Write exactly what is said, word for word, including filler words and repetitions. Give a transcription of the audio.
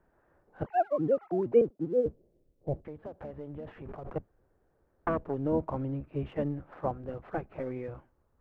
Aside from the full day delay, frustrated passengers reported little to no communication from the flight carrier.